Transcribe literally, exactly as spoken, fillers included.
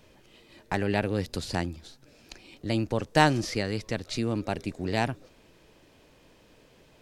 a lo largo de estos años. La importancia de este archivo en particular